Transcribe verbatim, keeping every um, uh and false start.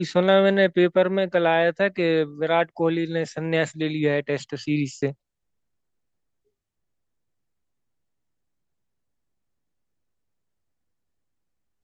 सुना मैंने पेपर में कल आया था कि विराट कोहली ने संन्यास ले लिया है टेस्ट सीरीज से।